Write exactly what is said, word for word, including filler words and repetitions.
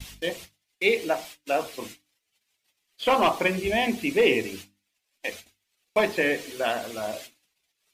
e l'assoluto. Sono apprendimenti veri. Eh. Poi c'è la, la,